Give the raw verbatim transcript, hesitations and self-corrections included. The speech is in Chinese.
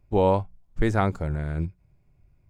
我非常可能